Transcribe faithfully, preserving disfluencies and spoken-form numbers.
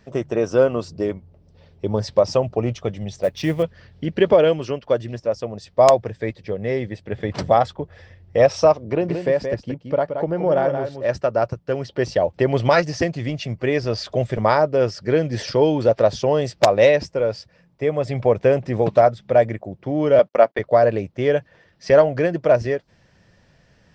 quarenta e três anos de emancipação político-administrativa e preparamos, junto com a administração municipal, o prefeito Dionei, vice-prefeito Vasco, essa grande, grande festa, festa aqui para comemorarmos, comemorarmos esta data tão especial. Temos mais de cento e vinte empresas confirmadas, grandes shows, atrações, palestras, temas importantes voltados para a agricultura, para a pecuária leiteira. Será um grande prazer